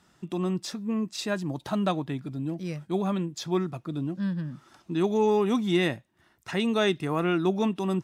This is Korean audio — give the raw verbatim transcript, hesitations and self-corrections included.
또는 청취하지 못한다고 돼 있거든요. 예. 요거 하면 처벌을 받거든요. 음흠. 근데 요거 여기에 타인과의 대화를 녹음 또는